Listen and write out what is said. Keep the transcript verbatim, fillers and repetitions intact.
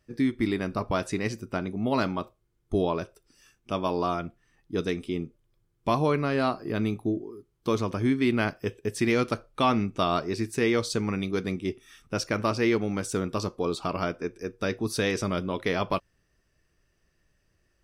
tyypillinen tapa, että siinä esitetään niin kuin molemmat puolet tavallaan jotenkin pahoina ja, ja niin kuin toisaalta hyvinä, että et siinä ei ota kantaa, ja sitten se ei ole semmoinen niin kuin jotenkin, tässäkään taas ei ole mun mielestä semmoinen tasapuolisharha, että et, et, tai kutse ei sano, että no okei, okay,